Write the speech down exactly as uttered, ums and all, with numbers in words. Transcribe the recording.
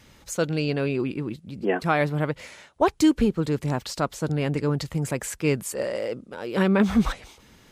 suddenly, you know, you, you, you yeah. tyres, whatever. What do people do if they have to stop suddenly and they go into things like skids? Uh, I, I remember my